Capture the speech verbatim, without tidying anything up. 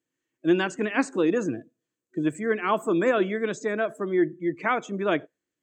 And then that's going to escalate, isn't it? Because if you're an alpha male, you're going to stand up from your, your couch and be like,